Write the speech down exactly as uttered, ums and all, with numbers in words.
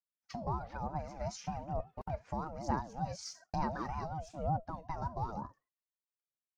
Os jovens vestindo uniformes azuis e amarelos lutam pela bola.